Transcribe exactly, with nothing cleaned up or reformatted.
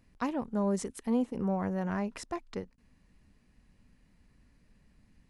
I don't know as it's anything more than I expected.